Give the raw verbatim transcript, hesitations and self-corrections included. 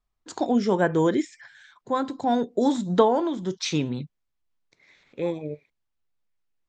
Com os jogadores, quanto com os donos do time. É